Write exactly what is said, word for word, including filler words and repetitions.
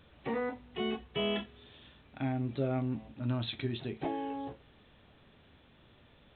and um, a nice acoustic.